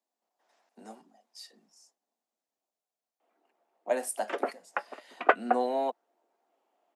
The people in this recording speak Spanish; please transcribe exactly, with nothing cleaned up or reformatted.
No manches. Varias tácticas. No,